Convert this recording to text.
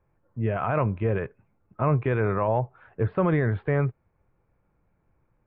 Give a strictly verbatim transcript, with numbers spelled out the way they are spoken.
Yeah, I don't get it. I don't get it at all. If somebody understands